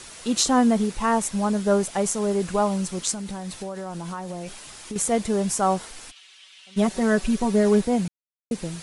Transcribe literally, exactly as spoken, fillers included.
Each time that he passed one of those isolated dwellings which sometimes border on the highway, he said to himself, "And yet there are people there within, sleeping."